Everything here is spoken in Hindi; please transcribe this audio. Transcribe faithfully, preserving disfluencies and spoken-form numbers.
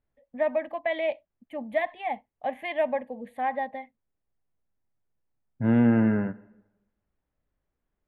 रबड़ को पहले चुभ जाती है और फिर रबड़ को गुस्सा आ जाता है। हम्म।